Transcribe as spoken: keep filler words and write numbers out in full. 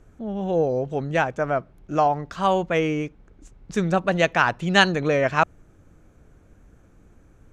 โอ้โหผมอยากจะแบบลองเข้าไปซึมซับบรรยากาศที่นั่นจังเลยครับ